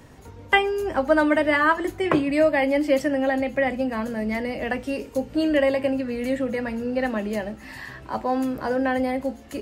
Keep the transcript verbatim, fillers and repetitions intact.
അപ്പോൾ നമ്മുടെ രാവിലത്തെ വീഡിയോ കഴിഞ്ഞതിന് ശേഷം നിങ്ങൾ എന്നെ എപ്പോഴായിരിക്കും കാണുന്നത്. ഞാൻ ഇടയ്ക്ക് കുക്കിങ്ങിൻ്റെ ഇടയിലൊക്കെ എനിക്ക് വീഡിയോ ഷൂട്ട് ചെയ്യാൻ ഭയങ്കര മടിയാണ്. അപ്പം അതുകൊണ്ടാണ് ഞാൻ കുക്കി